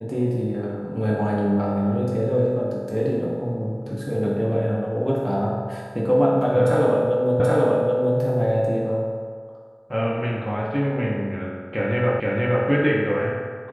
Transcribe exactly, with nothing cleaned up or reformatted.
Thế thì thì ờ, người ngoài nhìn vào thì nó như thế thôi, chứ còn thực tế thì nó không thực sự được như vậy, là nó cũng vất vả lắm. Thì có bạn bạn chắc là bạn vẫn vẫn chắc là bạn vẫn vẫn theo ngành i tê không? Ờ, mình có chứ, mình ờ, kiểu như là quyết định rồi ấy.